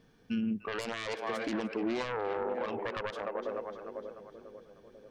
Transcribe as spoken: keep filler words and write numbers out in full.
un problema de este estilo en tu vida o alguna cosa pasa, pasa, pasa, pasa, pasa, pasa.